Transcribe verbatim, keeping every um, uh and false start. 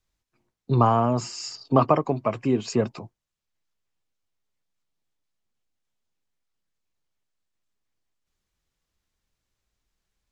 Más, más para compartir, ¿cierto?